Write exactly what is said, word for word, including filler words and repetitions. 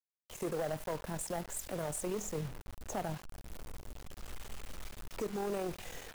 See the weather forecast next, and I'll see you soon. Ta-da. Good morning.